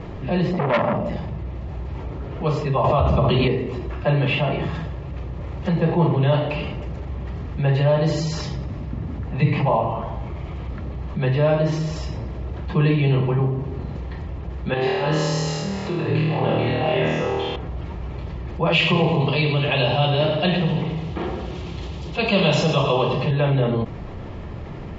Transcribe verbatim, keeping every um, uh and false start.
الاستضافات واستضافات بقية المشايخ، أن تكون هناك مجالس ذكرى، مجالس تلين القلوب، مجالس تذكرنا بالله عز وجل. وأشكركم أيضا على هذا الحضور. فكما سبق وتكلمنا من